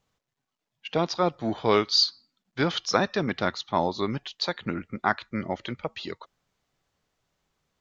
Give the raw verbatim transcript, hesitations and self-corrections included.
Staatsrat Buchholz wirft seit der Mittagspause mit zerknüllten Akten auf den Papierkorb.